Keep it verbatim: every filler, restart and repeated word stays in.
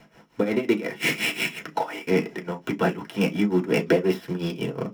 but then they get quiet you know people are looking at you to embarrass me you know